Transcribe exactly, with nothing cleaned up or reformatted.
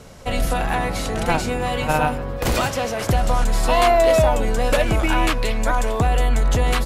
Ready for action, think she ready for. Watch as I step on the scene. This how we live, no acting, not a wet in the dreams.